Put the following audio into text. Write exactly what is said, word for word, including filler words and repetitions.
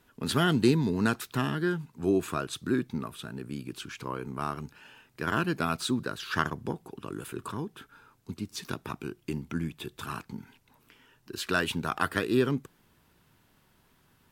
Und zwar an dem Monatstage, wo, falls Blüten auf seine Wiege zu streuen waren, gerade dazu das Scharbock oder Löffelkraut und die Zitterpappel in Blüte traten. Desgleichen der Ackerehren